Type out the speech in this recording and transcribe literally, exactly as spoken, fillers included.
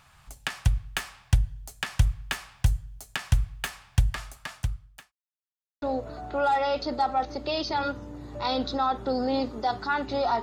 To tolerate the persecutions and not to leave the country